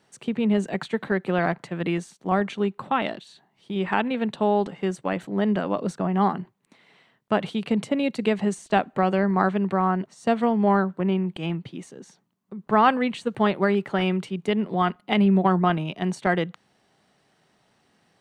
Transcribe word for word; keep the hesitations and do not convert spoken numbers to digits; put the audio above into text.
was keeping his extracurricular activities largely quiet. He hadn't even told his wife Linda what was going on. But he continued to give his stepbrother, Marvin Braun, several more winning game pieces. Braun reached the point where he claimed he didn't want any more money and started